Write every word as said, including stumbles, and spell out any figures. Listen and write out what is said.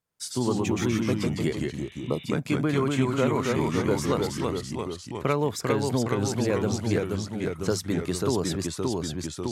Слово чужие ботинки. Ботинки были очень хорошие, югославские. Фролов скользнул взглядом взглядом за спинки стула свистула свистула.